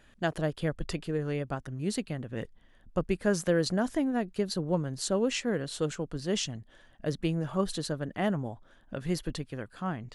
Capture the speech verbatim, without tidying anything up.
Not that I care particularly about the music end of it, but because there is nothing that gives a woman so assured a social position as being the hostess of an animal of his particular kind.